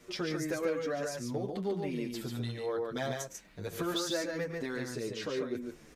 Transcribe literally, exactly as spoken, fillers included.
Trades that would address multiple needs for the New York Mets. In the first segment, there is a trade with